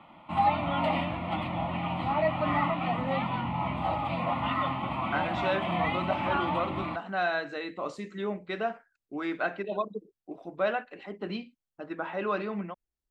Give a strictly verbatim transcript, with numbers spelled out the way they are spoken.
انا شايف الموضوع ده حلو برضو، ان احنا زي تقسيط ليهم كده، ويبقى كده برضو. وخد بالك الحته دي هتبقى حلوه ليهم، ان